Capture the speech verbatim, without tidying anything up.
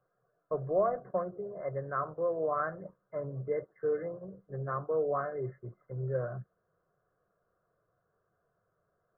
A boy pointing at the number one and gesturing the number one with his finger.